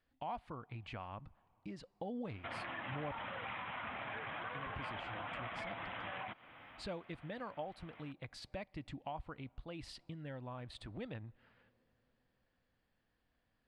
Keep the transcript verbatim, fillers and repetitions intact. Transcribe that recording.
offer a job is always more in a position to accept it. So if men are ultimately expected to offer a place in their lives to women,